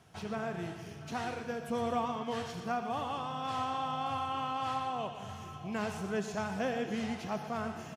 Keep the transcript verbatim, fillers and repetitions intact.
بری کرده تو را مجتبی نذر شه بی کفن